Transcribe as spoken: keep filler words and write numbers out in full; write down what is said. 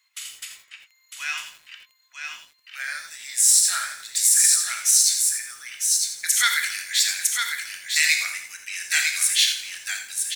Well, well, well, he's stunned, to say the least, to say the least. It's perfectly understandable. It's perfectly understandable. Anybody would be in that position, be in that position.